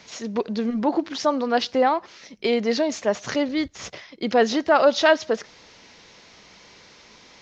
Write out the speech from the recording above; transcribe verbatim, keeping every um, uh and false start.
c'est bo- devenu beaucoup plus simple d'en acheter un. Et des gens, ils se lassent très vite. Ils passent vite à autre chose parce que